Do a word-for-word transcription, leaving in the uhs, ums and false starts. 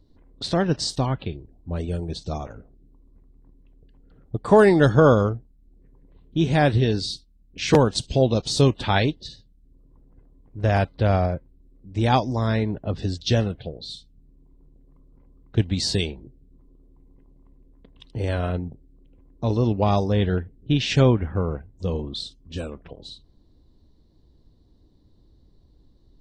started stalking my youngest daughter. According to her, he had his shorts pulled up so tight that uh, the outline of his genitals could be seen. And a little while later, he showed her those genitals.